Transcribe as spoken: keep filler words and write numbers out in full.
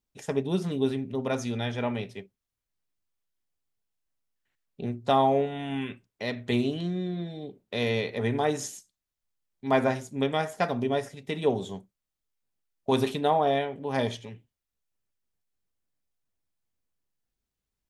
que saber duas línguas no Brasil, né, geralmente. Então, é bem, é, é bem mais, mais, arris- bem mais arriscado, não, bem mais criterioso. Coisa que não é do resto.